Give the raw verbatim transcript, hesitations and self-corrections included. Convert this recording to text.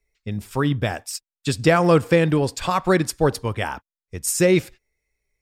in free bets. Just download FanDuel's top-rated sportsbook app. It's safe,